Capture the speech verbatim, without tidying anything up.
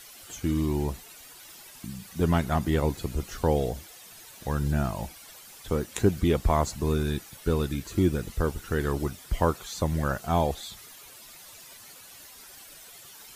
to, they might not be able to patrol or know. So it could be a possibility too that the perpetrator would park somewhere else